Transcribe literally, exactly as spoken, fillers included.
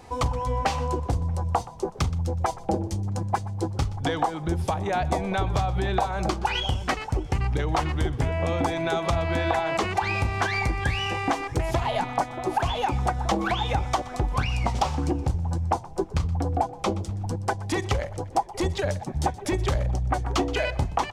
There will be fire in a Babylon. There will be blood in a Babylon. Fire, fire, fire. Teacher, teacher, teacher, teacher.